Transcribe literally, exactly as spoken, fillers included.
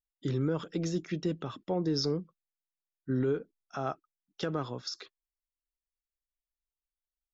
Il meurt exécuté par pendaison le à Khabarovsk.